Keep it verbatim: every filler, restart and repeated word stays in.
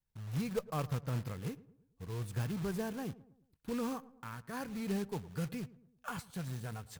Gig अर्थतन्त्रले रोजगारी बजारलाई पुनः आकार दिइरहेको गति आश्चर्यजनक छ।